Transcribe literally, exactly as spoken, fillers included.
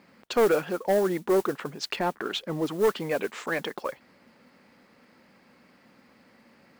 Toda had already broken from his captors and was working at it frantically.